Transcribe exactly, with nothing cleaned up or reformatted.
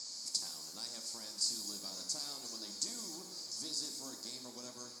town. And I have friends who live out of town, and when they do visit for a game or whatever,